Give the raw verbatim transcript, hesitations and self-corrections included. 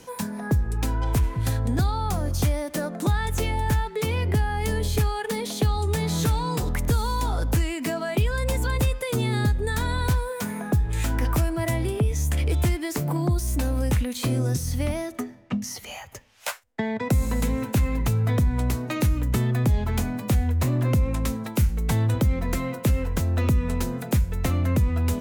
Ночь — это платье облегаю, черный черный шелк. Кто ты? Говорила, не звони, ты не одна. Какой моралист, и ты безвкусно выключила свет. Свет.